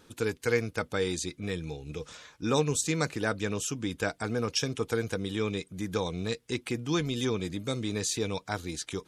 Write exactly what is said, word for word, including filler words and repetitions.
oltre trenta paesi nel mondo. L'ONU stima che le abbiano subita almeno centotrenta milioni di donne e che due milioni di bambine siano a rischio